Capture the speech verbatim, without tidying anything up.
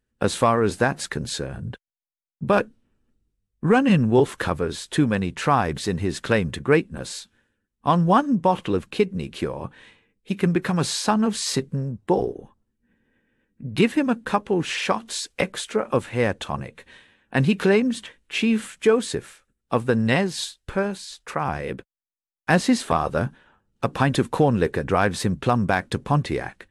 as far as that's concerned. But Runnin' Wolf covers too many tribes in his claim to greatness. On one bottle of kidney cure, he can become a son of Sitting Bull. Give him a couple shots extra of hair tonic, and he claims Chief Joseph of the Nez Perce tribe. As his father, a pint of corn liquor drives him plumb back to Pontiac.